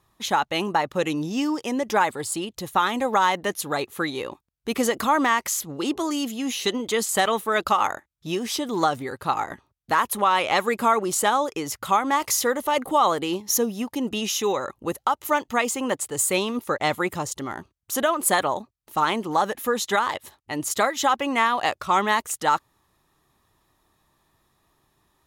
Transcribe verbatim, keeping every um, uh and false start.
shopping by putting you in the driver's seat to find a ride that's right for you. Because at CarMax, we believe you shouldn't just settle for a car. You should love your car. That's why every car we sell is CarMax certified quality, so you can be sure with upfront pricing that's the same for every customer. So don't settle. Find love at first drive and start shopping now at CarMax dot com.